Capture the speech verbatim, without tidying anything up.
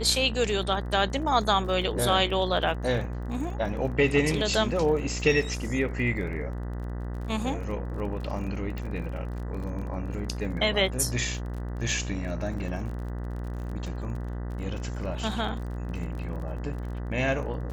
şey görüyordu hatta değil mi adam böyle uzaylı evet. olarak? Evet. Hı-hı. Yani o bedenin Hatırladım. içinde o iskelet gibi yapıyı görüyor. Ro- robot android mi denir artık? O zaman android demiyorlar. Evet. Dış dış dünyadan gelen bir takım yaratıklar diyorlardı. Meğer o